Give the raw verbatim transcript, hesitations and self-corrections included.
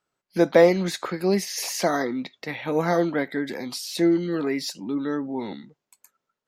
The band was quickly signed to Hellhound Records and soon released Lunar Womb.